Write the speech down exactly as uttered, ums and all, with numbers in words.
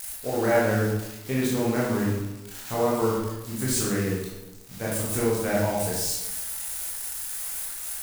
or rather, it is no memory, however eviscerated, that fulfills that office.